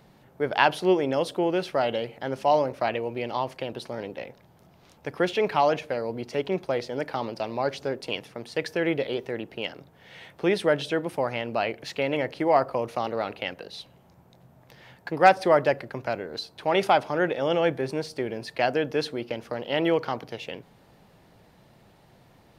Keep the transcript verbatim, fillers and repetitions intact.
We have absolutely no school this Friday, and the following Friday will be an off-campus learning day. The Christian College Fair will be taking place in the Commons on March thirteenth from six thirty to eight thirty p m Please register beforehand by scanning a Q R code found around campus. Congrats to our DECA competitors. twenty-five hundred Illinois business students gathered this weekend for an annual competition.